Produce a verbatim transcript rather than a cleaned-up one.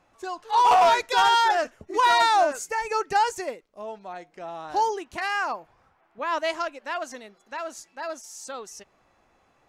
Phil. Oh, oh my God! Wow, Stango does it! Oh my God! Holy cow! Wow, they hug it. That was an. In, that was that was so sick.